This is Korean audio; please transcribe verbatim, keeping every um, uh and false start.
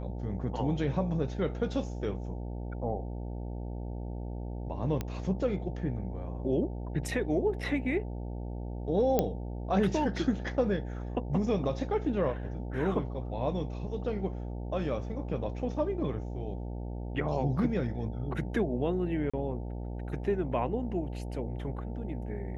아무튼 그 두 분 중에 한 분의 책을 펼쳤을 때였어. 어. 만원 다섯 장이 꼽혀 있는 거야. 오? 그 책, 오? 책이? 어. 아니 잠깐에 무슨 나 책갈피인 줄 알았거든. 열어보니까 만원 다섯 장이고. 아니 야 생각해 나 초삼인가 그랬어. 야 거금이야 이거는. 그때 오만 원이면 그때는 만 원도 진짜 엄청 큰 돈인데.